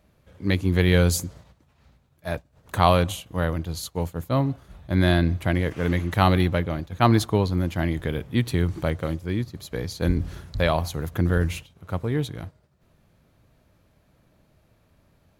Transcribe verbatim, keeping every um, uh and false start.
making videos at college where I went to school for film, and then trying to get good at making comedy by going to comedy schools, and then trying to get good at YouTube by going to the YouTube space. And they all sort of converged a couple of years ago.